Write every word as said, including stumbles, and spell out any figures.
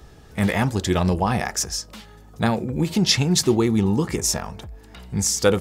and amplitude on the y-axis. Now, we can change the way we look at sound. Instead of